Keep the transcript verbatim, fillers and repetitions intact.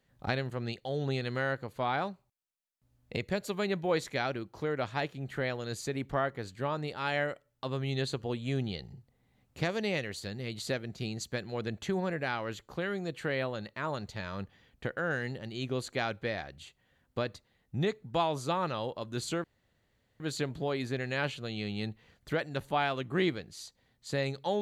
Item from the Only in America file. A Pennsylvania Boy Scout who cleared a hiking trail in a city park has drawn the ire of a municipal union. Kevin Anderson, age seventeen, spent more than two hundred hours clearing the trail in Allentown to earn an Eagle Scout badge. But Nick Balzano of the Service Employees International Union threatened to file a grievance, saying only